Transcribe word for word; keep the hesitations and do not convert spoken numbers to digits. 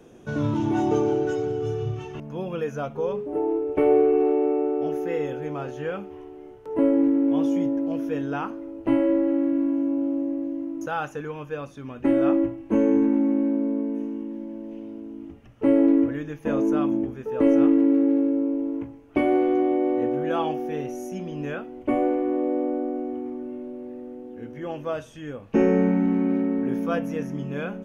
Pour les accords, on fait Ré majeur, ensuite on fait La. Ça, c'est le renversement de La. Au lieu de faire ça, vous pouvez faire ça. Et puis là, on fait Si mineur. Et puis on va sur le Fa dièse mineur.